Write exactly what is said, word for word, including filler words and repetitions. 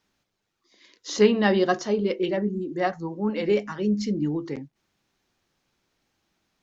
Zein nabigatzaile erabili behar dugun ere agintzen digute.